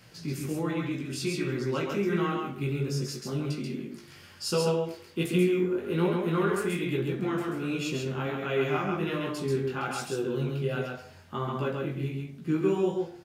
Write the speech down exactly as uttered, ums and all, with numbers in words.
before you do the procedure is likely you're not getting this explained to you. So if you, in, or, in order for you to get a bit more information, I, I haven't been able to attach the link yet, um, but if you Google